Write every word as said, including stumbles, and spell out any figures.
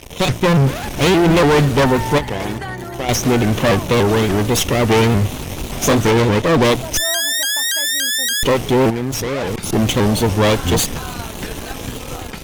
Then, I didn't even know where to double click on. Fascinating part there where you were describing something like, oh, that's start doing in sales in terms of like just